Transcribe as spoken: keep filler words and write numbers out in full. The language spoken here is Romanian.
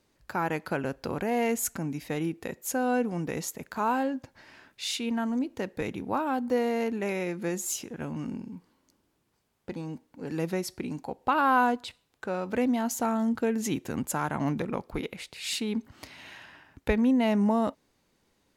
care călătoresc în diferite țări unde este cald și în anumite perioade le vezi, prin, le vezi prin copaci, că vremea s-a încălzit în țara unde locuiești. Și pe mine mă